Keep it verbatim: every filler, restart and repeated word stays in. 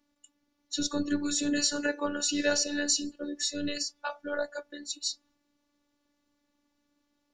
Sus contribuciones son reconocidas en las introducciones a "Flora Capensis".